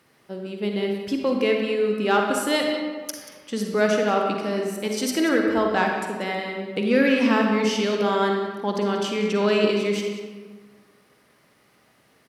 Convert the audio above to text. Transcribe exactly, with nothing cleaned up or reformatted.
Um, even if people give you the opposite, just brush it off because it's just going to repel back to them. Like, you already have your shield on, holding on to your joy is your sh-